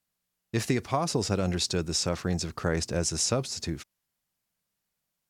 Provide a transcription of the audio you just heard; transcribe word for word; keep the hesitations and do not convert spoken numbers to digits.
If the apostles had understood the sufferings of Christ as a substitute,